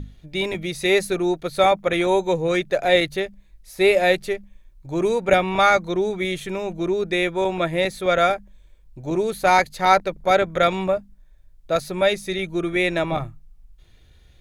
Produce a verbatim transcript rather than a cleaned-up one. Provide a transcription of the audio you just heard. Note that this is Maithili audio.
दिन विशेष रूपसँ प्रयोग होइत अछि से अछि, गुरु ब्रह्मा गुरु विष्णु गुरुदेवो महेश्वरः, गुरु साक्षात् परब्रह्म तस्मै श्री गुरवे नमः।